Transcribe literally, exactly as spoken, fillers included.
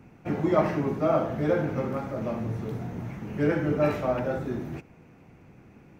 Bu yaşınızda belə bir hörmət adamınızı, belə gözəl şahidəsiz.